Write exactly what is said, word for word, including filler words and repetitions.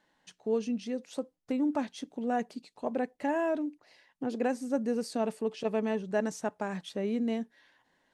Hoje em dia só tem um particular aqui que cobra caro, mas graças a Deus a senhora falou que já vai me ajudar nessa parte aí, né?